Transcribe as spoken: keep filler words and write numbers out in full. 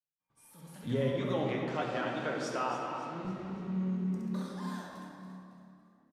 Yeah, you gonna get cut down. You better stop.